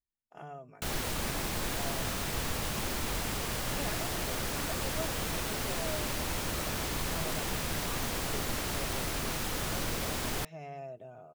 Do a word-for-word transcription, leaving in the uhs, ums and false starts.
Oh my god. I had uh